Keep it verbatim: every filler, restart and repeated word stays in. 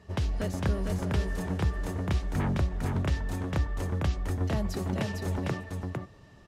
Let's go, let's go. Dance with, dance with me.